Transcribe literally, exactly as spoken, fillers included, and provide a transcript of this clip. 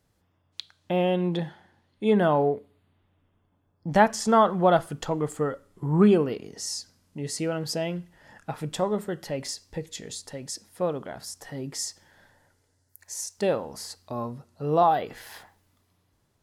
And, you know, that's not what a photographer really is. You see what I'm saying? A photographer takes pictures, takes photographs, takes stills of life.